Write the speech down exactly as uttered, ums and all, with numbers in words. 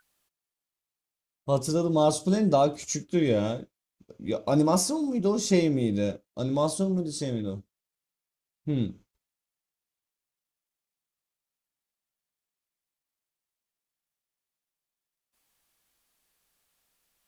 Hatırladım, Marsupilami daha küçüktü ya. Ya animasyon muydu o, şey miydi? Animasyon muydu, şey miydi o? Hmm.